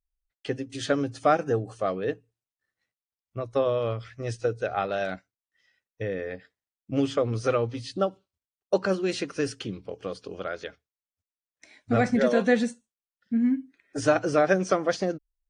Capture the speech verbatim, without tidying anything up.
Kiedy piszemy twarde uchwały, no to niestety, ale yy, muszą zrobić, no okazuje się, kto jest kim po prostu w Radzie. No właśnie, czy to też jest... Mhm. Za, zachęcam właśnie